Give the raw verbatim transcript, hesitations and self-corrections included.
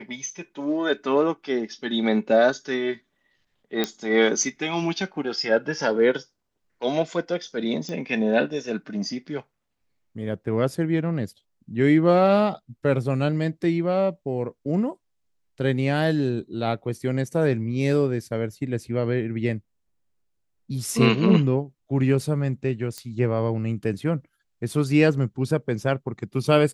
viste tú de todo lo que experimentaste? Este, sí tengo mucha curiosidad de saber cómo fue tu experiencia en general desde el principio. Mira, te voy a ser bien honesto. Yo iba, personalmente iba por uno, tenía el, la cuestión esta del miedo de saber si les iba a ver bien. Y Ujú. segundo, curiosamente, yo sí llevaba una intención. Esos días me puse a pensar, porque tú sabes